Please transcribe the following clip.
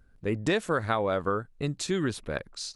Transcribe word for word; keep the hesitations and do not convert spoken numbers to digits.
They differ, however, in two respects.